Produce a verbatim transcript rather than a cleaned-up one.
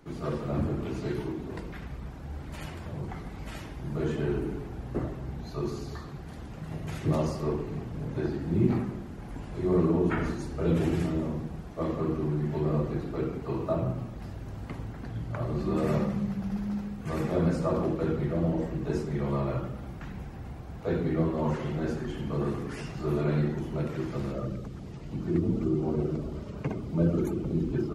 Сартанът пресекото беше с нас в тези дни. И горе-долу сме се спрели на това, което ни подават експертите от там. За на две места по пет милиона, общо десет милиона лева. пет милиона още днес ще бъдат заверени по сметката на метрите, които